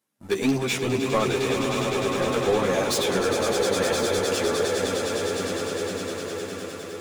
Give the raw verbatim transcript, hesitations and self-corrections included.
The Englishman prodded him, and the boy asked her if the man could cure it.